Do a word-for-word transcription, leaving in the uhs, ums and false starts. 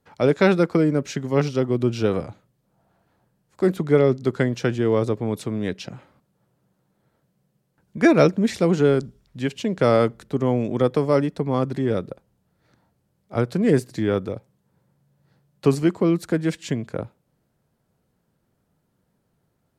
ale każda kolejna przygwożdża go do drzewa. W końcu Geralt dokończa dzieła za pomocą miecza. Geralt myślał, że dziewczynka, którą uratowali, to mała driada. Ale to nie jest driada. To zwykła ludzka dziewczynka.